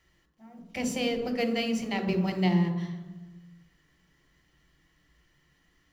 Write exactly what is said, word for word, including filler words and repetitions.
Kasi maganda yung sinabi mo na